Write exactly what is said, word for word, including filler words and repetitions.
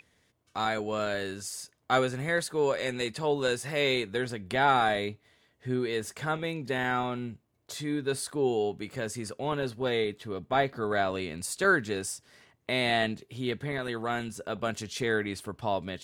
I was I was in hair school, and they told us, hey, there's a guy who is coming down to the school because he's on his way to a biker rally in Sturgis, and he apparently runs a bunch of charities for Paul Mitchell.